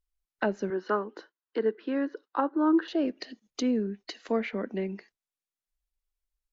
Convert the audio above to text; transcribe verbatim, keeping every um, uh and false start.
As a result, it appears oblong-shaped due to foreshortening.